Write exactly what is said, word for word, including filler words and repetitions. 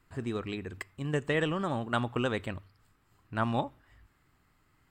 தகுதி ஒரு லீடருக்கு. இந்த தேடலும் நம்ம நமக்குள்ளே வைக்கணும். நம்ம